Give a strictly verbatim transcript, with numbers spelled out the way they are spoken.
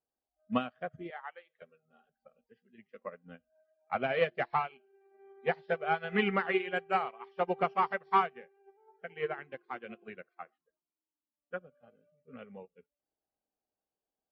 ما خفي عليك منا أكثر. أنت شو بدك شكو عندنا؟ على أي حال يحسب أنا مل معي إلى الدار، أحسبك صاحب حاجة، خلي إذا عندك حاجة نقضي لك حاجة. ثبت هذا من الموقف.